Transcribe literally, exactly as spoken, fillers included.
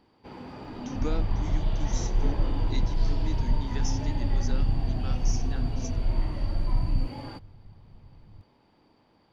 Touba Buyukuşlu est diplômé de l'Université des beaux-arts Mimar Sinan İstanbul.